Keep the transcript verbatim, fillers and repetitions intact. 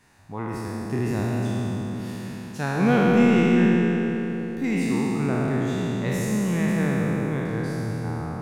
멀리서 들리지 않아요. 자, 오늘 우리 페이지로 글 남겨주신 S님의 사연을